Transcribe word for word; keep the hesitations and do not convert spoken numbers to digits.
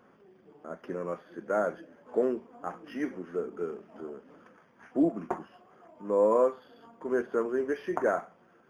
aqui na nossa cidade, com ativos da, da, da, públicos, nós começamos a investigar.